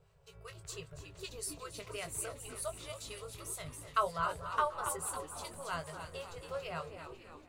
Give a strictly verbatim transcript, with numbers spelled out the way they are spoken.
de Curitiba, que discute a criação e os objetivos do Censo. Ao lado, há uma seção intitulada Editorial.